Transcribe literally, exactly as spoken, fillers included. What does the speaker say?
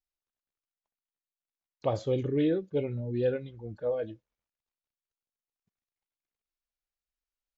Pasó el ruido, pero no vieron ningún caballo.